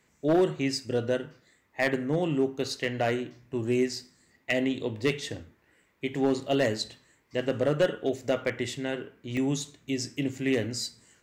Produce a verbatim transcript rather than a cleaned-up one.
or his brother had no locus standi to raise any objection. It was alleged that the brother of the petitioner used his influence